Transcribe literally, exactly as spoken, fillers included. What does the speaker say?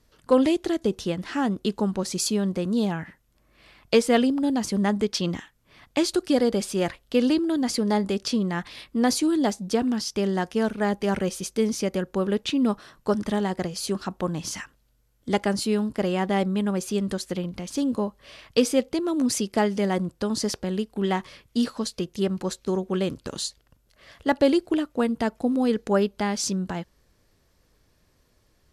con letra de Tian Han y composición de Nier. Es el himno nacional de China. Esto quiere decir que el himno nacional de China nació en las llamas de la guerra de resistencia del pueblo chino contra la agresión japonesa. La canción, creada en mil novecientos treinta y cinco, es el tema musical de la entonces película Hijos de tiempos turbulentos. La película cuenta cómo el poeta Xin Bai